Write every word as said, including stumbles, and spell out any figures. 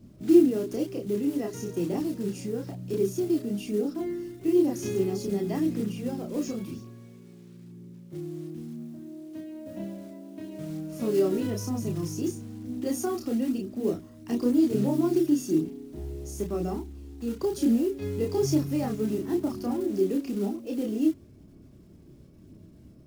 Bibliothèque de l'Université d'Agriculture et de Sylviculture, l'Université nationale d'agriculture aujourd'hui. Fondé en mille neuf cent cinquante-six, le centre Lundin-Court a connu des moments difficiles. Cependant, il continue de conserver un volume important de documents et de livres